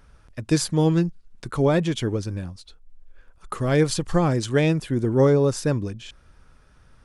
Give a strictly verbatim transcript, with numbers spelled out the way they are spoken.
At this moment the coadjutor was announced. A cry of surprise ran through the royal assemblage.